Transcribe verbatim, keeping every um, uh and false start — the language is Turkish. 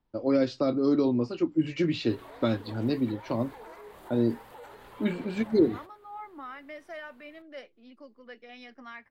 Yani o yaşlarda öyle olmasa çok üzücü bir şey bence. Hani ne bileyim şu an hani üz üzülüyorum. Ama normal. Mesela benim de ilkokuldaki en yakın arkadaşım